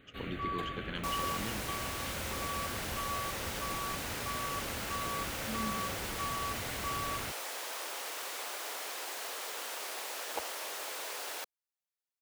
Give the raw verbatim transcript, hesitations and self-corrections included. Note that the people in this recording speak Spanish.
los políticos que tenemos ahora mismo.